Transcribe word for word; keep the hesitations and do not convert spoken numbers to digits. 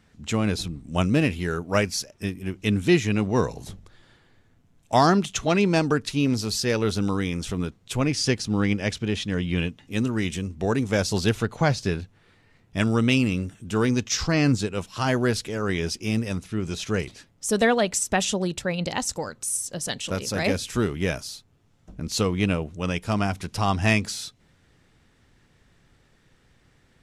join us in one minute here, writes, envision a world. Armed twenty-member teams of sailors and Marines from the twenty-sixth Marine Expeditionary Unit in the region, boarding vessels if requested, and remaining during the transit of high-risk areas in and through the strait. So they're like specially trained escorts, essentially, That's, right? That's, I guess, true, yes. And so, you know, when they come after Tom Hanks